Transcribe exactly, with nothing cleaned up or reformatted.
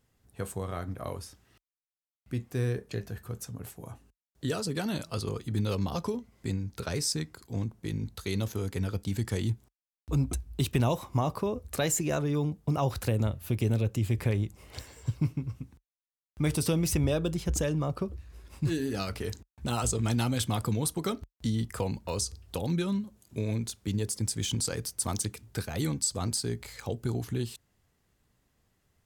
hervorragend aus. Bitte stellt euch kurz einmal vor. Ja, sehr gerne. Also ich bin der Marco, bin dreißig und bin Trainer für generative K I. Und ich bin auch Marco, dreißig Jahre jung und auch Trainer für generative K I. Möchtest du ein bisschen mehr über dich erzählen, Marco? Ja, okay. Na, also mein Name ist Marco Moosbrugger. Ich komme aus Dornbirn und bin jetzt inzwischen seit zwanzig dreiundzwanzig hauptberuflich